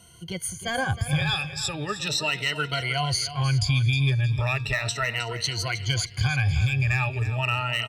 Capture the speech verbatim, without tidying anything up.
He gets set up. Yeah, so we're just like everybody else on T V and in broadcast right now, which is like just kind of hanging out with one eye